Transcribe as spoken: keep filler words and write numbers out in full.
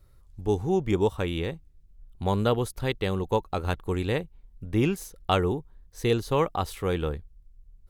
বহু ব্যৱসায়ীয়ে মন্দাৱস্থাই তেওঁলোকক আঘাত কৰিলে ডিলছ আৰু চেল্চৰ আশ্ৰয় লয়।